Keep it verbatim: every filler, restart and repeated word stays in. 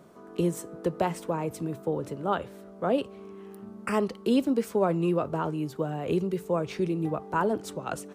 is the best way to move forward in life, right? And even before I knew what values were, even before I truly knew what balance was,